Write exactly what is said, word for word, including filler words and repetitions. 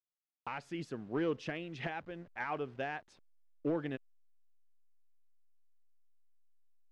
I see some real change happen out of that organization.